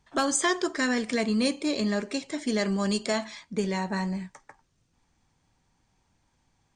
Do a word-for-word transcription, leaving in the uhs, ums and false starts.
Bauzá tocaba el clarinete en la Orquesta Filarmónica de La Habana.